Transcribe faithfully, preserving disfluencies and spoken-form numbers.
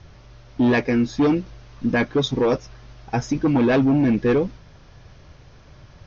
La canción "The Crossroads", así como el álbum entero.